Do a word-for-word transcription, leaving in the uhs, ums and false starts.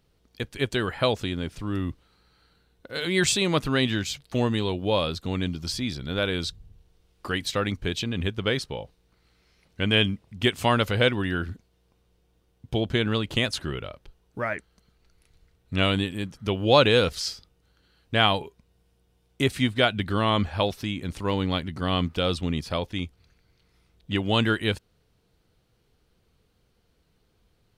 if if they were healthy and they threw. Uh, you're seeing what the Rangers' formula was going into the season, and that is great starting pitching and hit the baseball, and then get far enough ahead where your bullpen really can't screw it up. Right. You know, and it, it, the what ifs. Now, if you've got DeGrom healthy and throwing like DeGrom does when he's healthy, you wonder if